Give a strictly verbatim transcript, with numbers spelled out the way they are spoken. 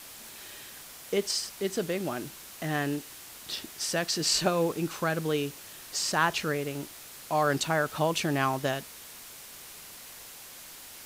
It's it's a big one, and t- sex is so incredibly saturating our entire culture now that